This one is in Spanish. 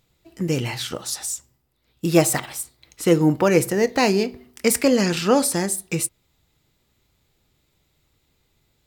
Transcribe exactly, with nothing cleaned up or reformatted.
de las rosas. Y ya sabes, según por este detalle, es que las rosas están